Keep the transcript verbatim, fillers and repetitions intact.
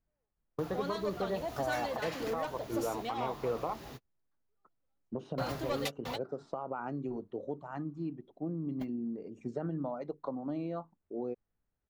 وانت كده هو انا برضه قلت غلطان يا جت لك كسرني حاجات العقل يقول لك صعبه في تقصى المحاماه السماع. وكده صح؟ بص انا عايز اقول لك الحاجات الصعبه عندي والضغوط عندي بتكون من ال- التزام المواعيد القانونيه